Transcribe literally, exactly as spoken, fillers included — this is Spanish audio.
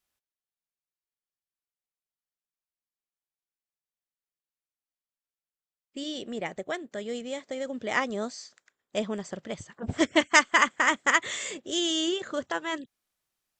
Sí, mira, te cuento, yo hoy día estoy de cumpleaños, es una sorpresa. Y justamente